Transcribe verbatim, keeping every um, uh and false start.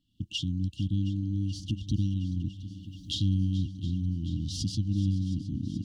czy natury strukturalnej, czy stosowne